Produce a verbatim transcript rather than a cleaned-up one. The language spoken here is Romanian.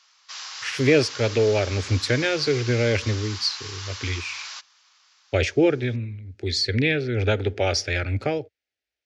și vezi că a doua oară nu funcționează și deja ești nevoit să aplici. Faci ordin, pui să semneze și dacă după asta iar încalc,